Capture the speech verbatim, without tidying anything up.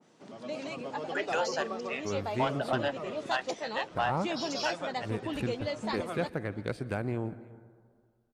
léegi léegi dañu sàcc kese non. tu es venu pas se mettre pour liggéey ñu lay sànni. Certo, capi, che se Dani